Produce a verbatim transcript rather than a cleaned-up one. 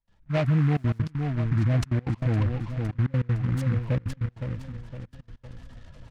Not anymore, anymore, we don't walk forward, forward, forward, forward, forward, forward, forward.